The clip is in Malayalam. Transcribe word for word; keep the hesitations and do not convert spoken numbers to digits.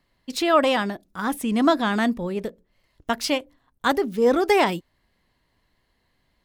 പ്രതീക്ഷയോടെയാണ് ആ സിനിമ കാണാൻ പോയത്, പക്ഷേ അത് വെറുതെയായി.